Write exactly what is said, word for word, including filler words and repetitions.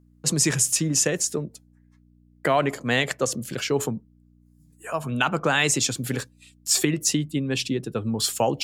dass man sich ein Ziel setzt und gar nicht merkt, dass man vielleicht schon vom, ja, vom Nebengleis ist, dass man vielleicht zu viel Zeit investiert hat, dass man es falsch